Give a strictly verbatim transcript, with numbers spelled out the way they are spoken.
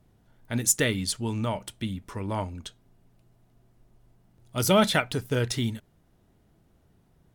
and its days will not be prolonged. Isaiah chapter thirteen.